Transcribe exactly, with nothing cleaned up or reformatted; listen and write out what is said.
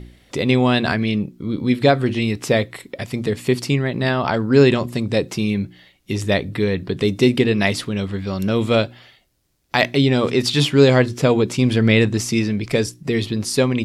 To anyone, I mean, we've got Virginia Tech. I think they're fifteen right now. I really don't think that team is that good, but they did get a nice win over Villanova. I, you know, it's just really hard to tell what teams are made of this season because there's been so many